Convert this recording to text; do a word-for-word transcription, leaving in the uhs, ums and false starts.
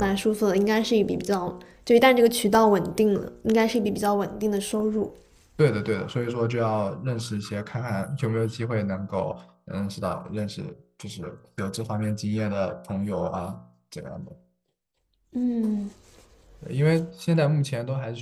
来说说的，应该是一笔比较，就一旦这个渠道稳定了，应该是一笔比较稳定的收入。对的，对的，所以说就要认识一些，看看有没有机会能够认识到认识就是有这方面经验的朋友啊，这样的。嗯，因为现在目前都还是